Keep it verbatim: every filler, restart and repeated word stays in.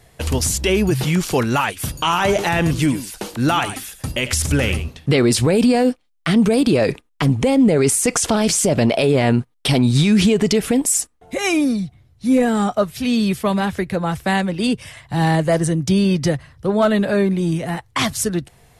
that will stay with you for life. I Am Youth. Life explained. There is radio and radio, and then there is six fifty-seven A M. Can you hear the difference? Hey! Yeah, a plea from Africa, my family. Uh, that is indeed uh, the one and only uh, absolute